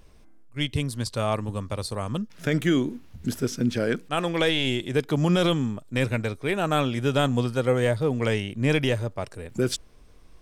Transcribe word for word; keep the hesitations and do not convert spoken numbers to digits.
Greetings, Mister Arumugam Parasuraman. Thank you, Mister Sanchayat. நான் உங்களை இதற்கு முன்னரும் நேர்கண்டிருக்கிறேன், ஆனால் இதுதான் முதல் தடவையாக உங்களை நேரடியாக பார்க்கிறேன். That's